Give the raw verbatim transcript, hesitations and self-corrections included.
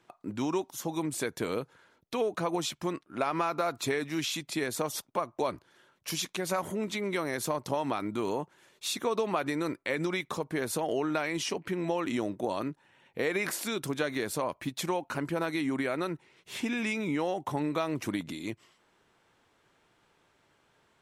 누룩 소금 세트, 또 가고 싶은 라마다 제주시티에서 숙박권, 주식회사 홍진경에서 더 만두, 식어도 맛있는 에누리 커피에서 온라인 쇼핑몰 이용권, 에릭스 도자기에서 빛으로 간편하게 요리하는 힐링요 건강조리기,